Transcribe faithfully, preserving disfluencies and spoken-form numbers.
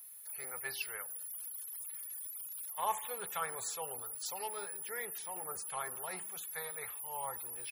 king of Israel. After the time of Solomon, Solomon, during Solomon's time, life was fairly hard in Israel.